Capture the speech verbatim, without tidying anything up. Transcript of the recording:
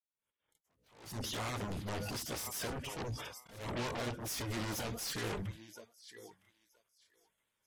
Tausend Jahren war dies das Zentrum einer uralten Zivilisation.